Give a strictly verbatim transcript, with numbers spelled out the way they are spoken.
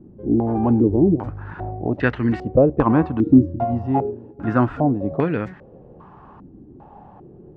au mois de novembre au théâtre municipal permettent de sensibiliser les enfants des écoles